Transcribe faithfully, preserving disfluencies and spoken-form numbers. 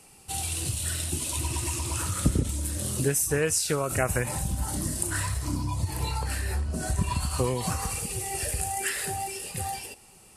This is Shiva Cafe. Oh.